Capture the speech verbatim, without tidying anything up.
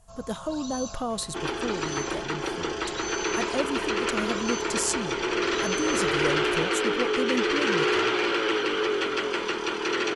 but the whole now passes before me again in thought, and everything that I have lived to see, and these are the old thoughts with what they may bring with them.